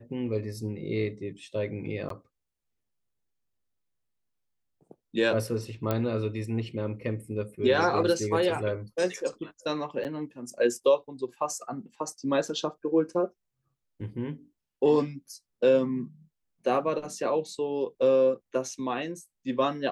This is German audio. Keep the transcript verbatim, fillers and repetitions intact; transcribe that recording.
weil die sind eh, die steigen eh ab. Ja. Weißt du, was ich meine? Also die sind nicht mehr am Kämpfen dafür. Ja, aber das war ja, ich weiß nicht, ob du dich da noch erinnern kannst, als Dortmund so fast, an, fast die Meisterschaft geholt hat. Mhm. Und ähm, da war das ja auch so, äh, dass Mainz, die waren ja